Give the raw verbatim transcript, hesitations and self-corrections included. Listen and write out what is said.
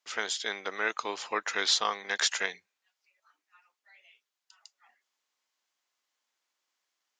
referenced in the Miracle Fortress song Next Train.